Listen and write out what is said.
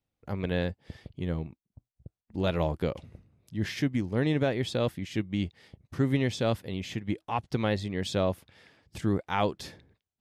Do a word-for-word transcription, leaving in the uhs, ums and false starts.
I'm going to, you know, let it all go. You should be learning about yourself. You should be improving yourself, and you should be optimizing yourself throughout